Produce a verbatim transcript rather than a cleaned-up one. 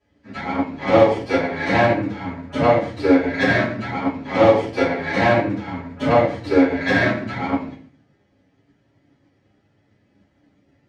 Pump of the hand, pump of the hand, pump of the hand, pump of the hand, pump.